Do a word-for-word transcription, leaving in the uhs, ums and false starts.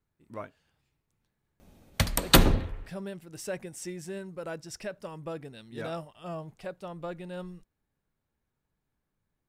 Right. Come in for the second season, but I just kept on bugging him, you yeah. know, um, kept on bugging him.